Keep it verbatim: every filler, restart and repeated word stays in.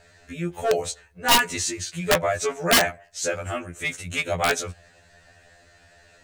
G P U cores, ninety-six gigabytes of RAM, seven hundred fifty gigabytes of